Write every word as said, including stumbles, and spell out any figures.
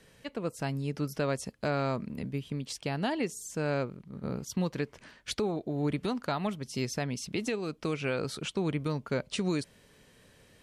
Они идут сдавать э, биохимический анализ, э, смотрят, что у ребенка, а может быть и сами себе делают тоже, что у ребенка, чего